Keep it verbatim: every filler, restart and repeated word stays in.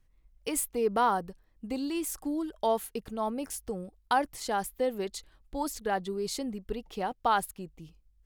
ਇਸ ਦੇ ਬਾਅਦ ਦਿੱਲੀ ਸਕੂਲ ਆੱਫ ਇਕਨਾਮਿਕਸ ਤੋਂ ਅਰਥ ਸ਼ਾਸਤਰ ਵਿੱਚ ਪੋਸਟ ਗ੍ਰੈਜੂਏਸ਼ਨ ਦੀ ਪ੍ਰੀਖਿਆ ਪਾਸ ਕੀਤੀ।